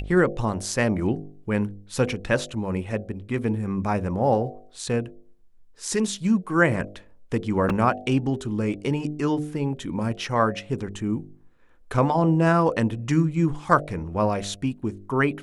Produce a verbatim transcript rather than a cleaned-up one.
Hereupon Samuel, when such a testimony had been given him by them all, said, "Since you grant that you are not able to lay any ill thing to my charge hitherto, come on now, and do you hearken while I speak with great